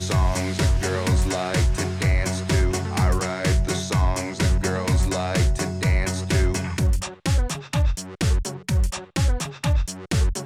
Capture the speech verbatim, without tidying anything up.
songs that girls like to dance to. I write the songs that girls like to dance to.